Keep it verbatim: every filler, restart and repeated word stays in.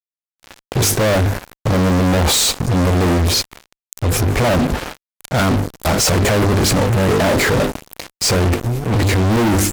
is there and in the moss and the leaves of the plant. Um, that's okay, but it's not very accurate. So we can move